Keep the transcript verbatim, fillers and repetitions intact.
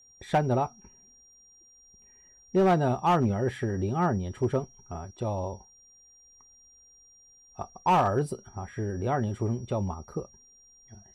山德拉。另外呢，二女儿是零二年出生啊，叫啊二儿子啊是零二年出生，叫马克啊，